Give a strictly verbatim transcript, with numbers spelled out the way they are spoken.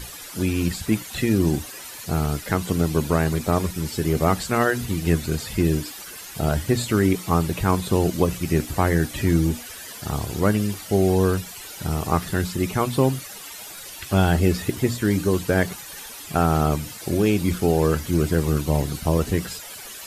we speak to uh, Councilmember Brian McDonald from the City of Oxnard. He gives us his uh, history on the council, what he did prior to uh, running for uh, Oxnard City Council. Uh, his history goes back um, way before he was ever involved in politics.